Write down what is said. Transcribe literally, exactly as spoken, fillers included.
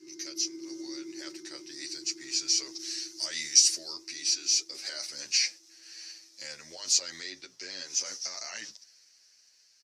You cut some of the wood and have to cut the eighth inch pieces, so I used four pieces of half inch. And once I made the bends, I, I